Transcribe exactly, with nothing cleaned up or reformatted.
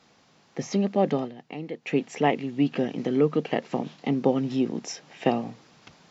The Singapore dollar ended trade slightly weaker in the local platform and bond yields fell.